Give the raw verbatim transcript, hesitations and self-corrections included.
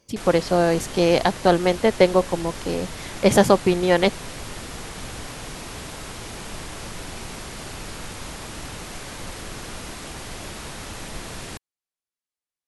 Sí, por eso es que actualmente tengo como que esas opiniones.